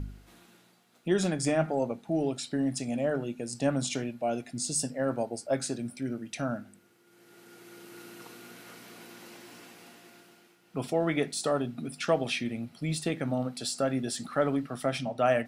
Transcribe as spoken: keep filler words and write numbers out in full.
Here's an example of a pool experiencing an air leak as demonstrated by the consistent air bubbles exiting through the return. Before we get started with troubleshooting, please take a moment to study this incredibly professional diagram.